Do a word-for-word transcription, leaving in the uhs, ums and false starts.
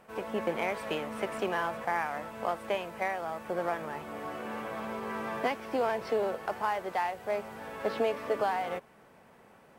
to keep an airspeed of sixty miles per hour while staying parallel to the runway. Next, you want to apply the dive brake, which makes the glider